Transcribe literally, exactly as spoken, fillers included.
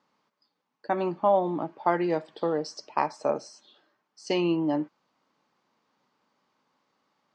Coming home, a party of tourists pass us, singing and